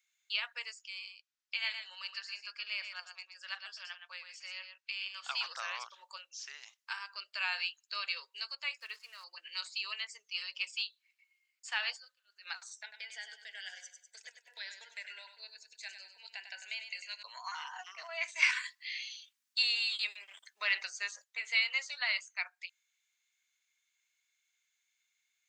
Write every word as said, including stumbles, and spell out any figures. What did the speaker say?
Ya, pero es que en algún momento siento que leer las mentes de la persona puede ser eh, nocivo, ¿sabes? Agotador. Como con, Sí. ah, contradictorio, no contradictorio, sino, bueno, nocivo en el sentido de que sí, sabes lo que los demás están pensando, pero a la vez pues te, te puedes volver loco escuchando como tantas mentes, ¿no? Como, ah, ¿qué Ujú. voy a hacer? Y mm, bueno, entonces pensé en eso y la descarté.